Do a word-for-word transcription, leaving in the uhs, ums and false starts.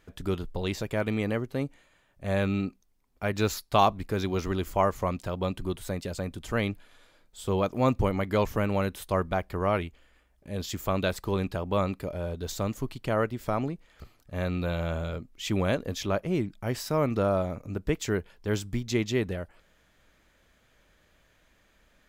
to go to the police academy and everything. And I just stopped because it was really far from Terrebonne to go to Saint-Hyacinthe to train. So at one point, my girlfriend wanted to start back karate, and she found that school in Terrebonne, uh, the Sunfuki Karate family. And uh, she went, and she's like, hey, I saw in the in the picture, there's B J J there.